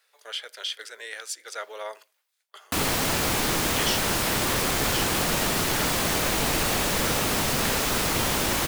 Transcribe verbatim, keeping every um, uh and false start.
hatvanas, hetvenes évek zenéhez igazából a